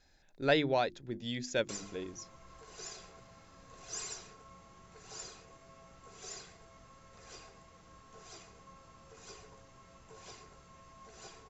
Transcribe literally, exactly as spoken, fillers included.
Lay white with U seven, please.